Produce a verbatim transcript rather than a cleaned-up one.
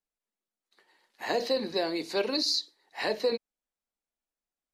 Ha-t-an da iferres, ha-t-an